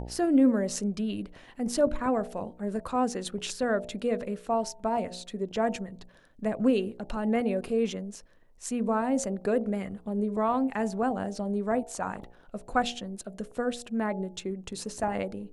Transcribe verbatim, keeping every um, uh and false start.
So numerous indeed, and so powerful are the causes which serve to give a false bias to the judgment, that we, upon many occasions, see wise and good men on the wrong as well as on the right side of questions of the first magnitude to society.